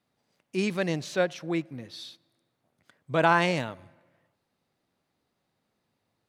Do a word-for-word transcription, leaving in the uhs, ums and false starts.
even in such weakness. But I am.